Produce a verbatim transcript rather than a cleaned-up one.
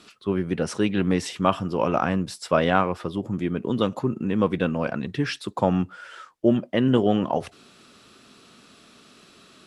so wie wir das regelmäßig machen, so alle ein bis zwei Jahre versuchen wir mit unseren Kunden immer wieder neu an den Tisch zu kommen, um Änderungen auf